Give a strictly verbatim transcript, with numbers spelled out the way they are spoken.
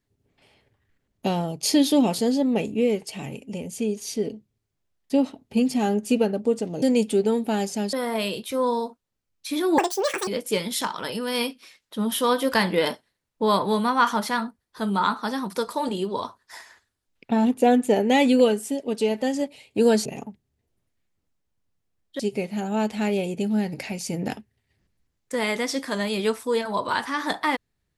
呃，次数好像是每月才联系一次，就平常基本都不怎么。是你主动发消息。对，就其实我的频率好像也减少了，因为怎么说，就感觉我我妈妈好像很忙，好像很不得空理我。啊，这样子啊。那如果是我觉得，但是如果是寄给他的话，他也一定会很开心的。对，但是可能也就敷衍我吧，她很爱。